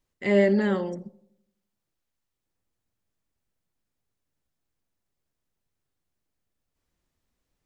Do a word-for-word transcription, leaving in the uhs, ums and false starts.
É, não.